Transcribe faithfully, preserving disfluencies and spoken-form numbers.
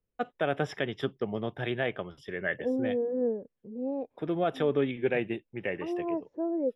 だったら確かにちょっと物足りないかもしれないでうすね。んうん。ね。子供はちょうどいいぐらいで、みたいああ、でしたけど。そうで